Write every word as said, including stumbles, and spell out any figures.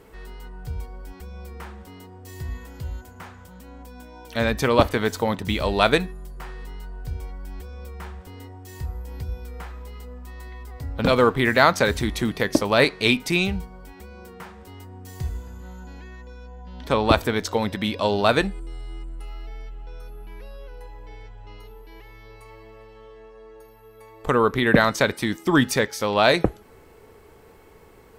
And then to the left of it's going to be eleven. Another repeater down, set of two, two ticks delay, eighteen. To the left of it's going to be eleven. Put a repeater down, set of two, three ticks delay.